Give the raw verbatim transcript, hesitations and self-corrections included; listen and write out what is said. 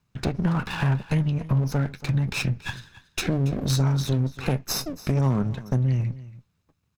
did not have any overt connection to Zazu Pitts beyond the name.